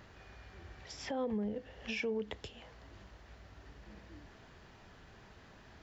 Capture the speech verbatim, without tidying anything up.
самые жуткие